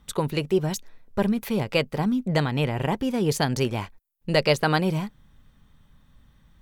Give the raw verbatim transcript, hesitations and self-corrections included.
conflictives permet fer aquest tràmit de manera ràpida i senzilla. D'aquesta manera,